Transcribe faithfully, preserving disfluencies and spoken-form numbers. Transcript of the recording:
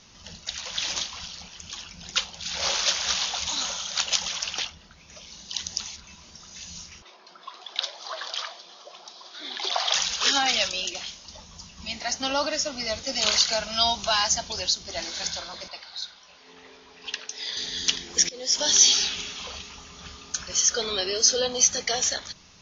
Ay, amiga, mientras no logres olvidarte de Oscar, no vas a poder superar el trastorno que te causó. Es que no es fácil. A veces cuando me veo sola en esta casa,